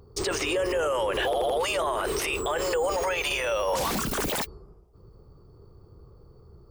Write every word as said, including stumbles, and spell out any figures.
Of the unknown, only on the Unknown Radio.